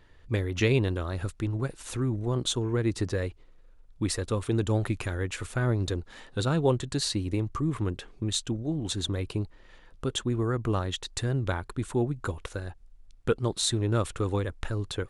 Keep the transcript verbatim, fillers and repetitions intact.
Mary Jane and I have been wet through once already today. We set off in the donkey carriage for Farringdon, as I wanted to see the improvement Mister Wools is making, but we were obliged to turn back before we got there, but not soon enough to avoid a pelter